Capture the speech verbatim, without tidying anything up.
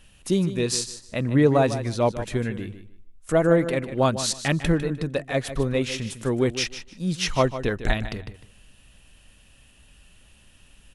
Seeing this and realizing his opportunity, Frederick at once entered into the explanations for which each heart there panted.